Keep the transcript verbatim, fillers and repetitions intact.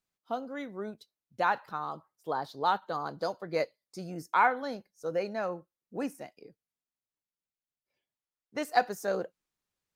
hungryroot.com slash locked on. Don't forget to use our link so they know we sent you. This episode